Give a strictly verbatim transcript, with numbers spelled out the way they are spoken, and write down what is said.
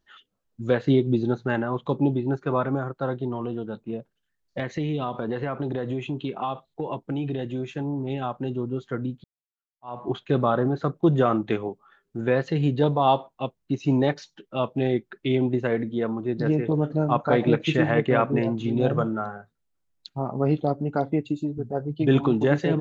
वैसे ही एक बिजनेसमैन है, उसको अपने बिजनेस के बारे में हर तरह की नॉलेज हो जाती है। ऐसे ही आप है, जैसे आपने ग्रेजुएशन की, आपको अपनी ग्रेजुएशन में आपने जो जो स्टडी की, आप उसके बारे में सब कुछ जानते हो। वैसे ही जब आप अब किसी नेक्स्ट आपने एक एम डिसाइड किया, मुझे ये जैसे तो मतलब आपका एक काफी अच्छी लक्ष्य चीज है कि बता दी आपने आपने इंजीनियर यार। बनना है। हाँ, वही तो आपने काफी अच्छी चीज बता दी कि गांव बिल्कुल, को भी जैसे अब